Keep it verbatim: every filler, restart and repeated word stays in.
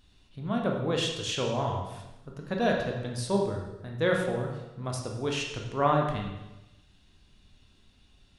He might have wished to show off, but the cadet had been sober, and therefore he must have wished to bribe him.